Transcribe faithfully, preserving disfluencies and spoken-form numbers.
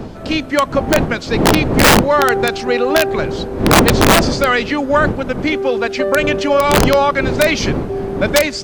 Keep your commitments, to keep your word that's relentless. It's necessary as you work with the people that you bring into your, your organization, that they